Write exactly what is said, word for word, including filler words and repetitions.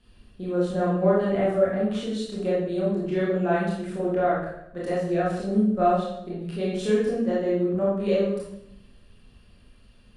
He was now more than ever anxious to get beyond the German lines before dark, but as the afternoon passed, it became certain that they would not be able to